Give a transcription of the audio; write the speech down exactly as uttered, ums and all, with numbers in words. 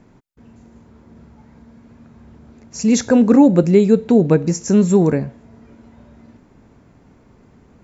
слишком грубо для youtube без цензуры